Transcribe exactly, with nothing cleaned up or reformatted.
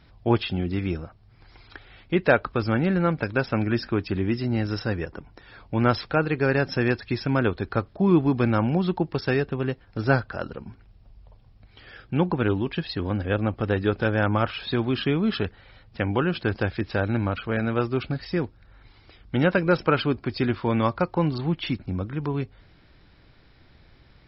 Очень удивило. Итак, позвонили нам тогда с английского телевидения за советом. У нас в кадре говорят советские самолеты. Какую вы бы нам музыку посоветовали за кадром? Ну, говорю, лучше всего, наверное, подойдет авиамарш все выше и выше, тем более, что это официальный марш военно-воздушных сил. Меня тогда спрашивают по телефону, а как он звучит, не могли бы вы